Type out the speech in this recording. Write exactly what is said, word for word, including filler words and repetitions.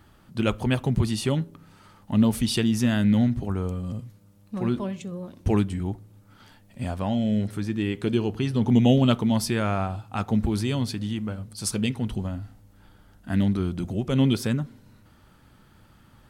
de la première composition, on a officialisé un nom pour le, pour, oui, le, pour, le, duo, ouais. pour le duo. Et avant, on faisait des, que des reprises. Donc, au moment où on a commencé à, à composer, on s'est dit ben, ça serait bien qu'on trouve un, un nom de, de groupe, un nom de scène.